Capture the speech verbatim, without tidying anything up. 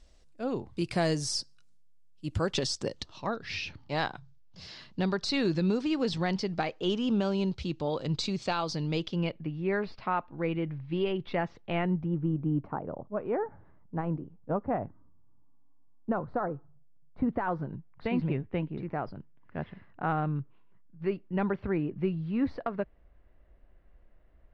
Oh. Because he purchased it. Harsh. Yeah. Number two, the movie was rented by eighty million people in two thousand, making it the year's top-rated V H S and D V D title. What year? ninety. Okay. No, sorry. two thousand. Thank you. Thank you. two thousand. Gotcha. Um, the number three, the use of the